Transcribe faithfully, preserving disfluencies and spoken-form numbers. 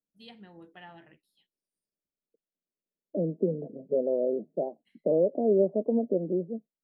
días me voy para Barranquilla. Entiendo, mi cielo, ahí está. Todo cayó, fue como quien dice.